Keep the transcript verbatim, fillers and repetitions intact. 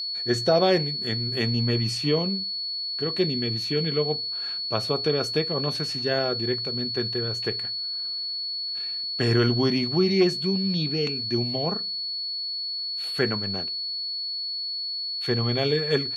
Estaba en, en, en Imevisión, creo que en Imevisión y luego pasó a T V Azteca, o no sé si ya directamente en T V Azteca. Pero el Wiri Wiri es de un nivel de humor fenomenal. Fenomenal. El,